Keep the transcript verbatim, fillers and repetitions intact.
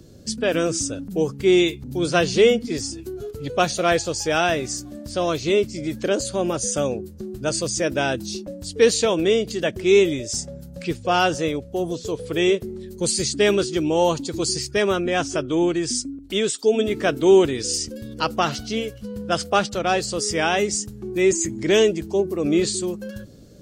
esperança, porque os agentes de pastorais sociais são agentes de transformação da sociedade, especialmente daqueles que fazem o povo sofrer com sistemas de morte, com sistemas ameaçadores, e os comunicadores, a partir das pastorais sociais, desse grande compromisso